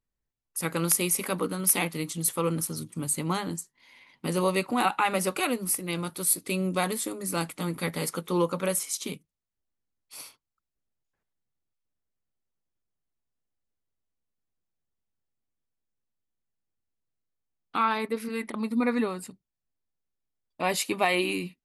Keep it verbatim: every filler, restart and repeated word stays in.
Só que eu não sei se acabou dando certo, a gente não se falou nessas últimas semanas. Mas eu vou ver com ela. Ai, mas eu quero ir no cinema. tô- Tem vários filmes lá que estão em cartaz que eu tô louca pra assistir. Ai, deve tá muito maravilhoso. Eu acho que vai.